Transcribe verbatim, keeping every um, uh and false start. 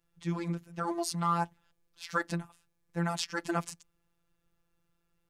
doing, the, they're almost not strict enough. They're not strict enough to